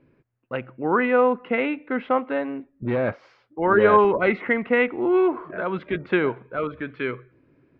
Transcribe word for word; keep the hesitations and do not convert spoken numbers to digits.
like Oreo cake or something. Yes. Oreo yes. ice cream cake. Ooh, that was good too. That was good too.